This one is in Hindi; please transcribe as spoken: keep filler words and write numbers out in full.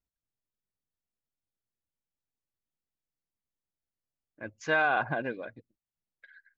अच्छा। अरे भाई।